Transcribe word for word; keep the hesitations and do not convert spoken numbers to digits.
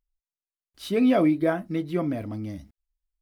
Chieng' yawiga ne ji omer mang'eny.